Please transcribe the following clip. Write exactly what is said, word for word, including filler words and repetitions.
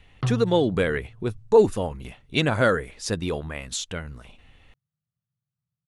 "To the mulberry, with both on you, in a hurry," said the old man sternly.